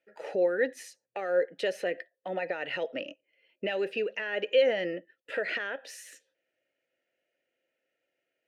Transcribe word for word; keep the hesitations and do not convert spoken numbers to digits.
chords are just like, oh my God, help me. Now, if you add in perhaps